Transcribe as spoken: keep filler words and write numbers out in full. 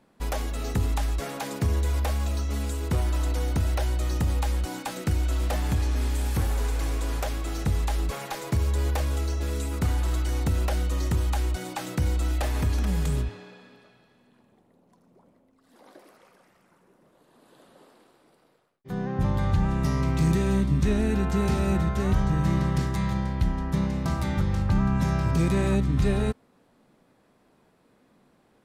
Did it, did